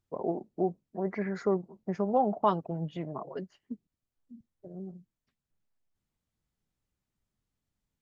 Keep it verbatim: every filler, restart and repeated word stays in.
我我我我只是说，你说梦幻工具嘛，我嗯